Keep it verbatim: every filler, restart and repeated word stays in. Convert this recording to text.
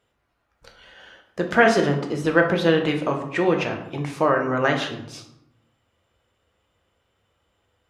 The President is the representative of Georgia in foreign relations.